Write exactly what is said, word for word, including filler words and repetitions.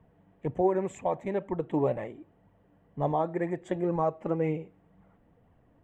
എപ്പോഴും സ്വാധീനപ്പെടുത്തുവാനായി നാം ആഗ്രഹിച്ചെങ്കിൽ മാത്രമേ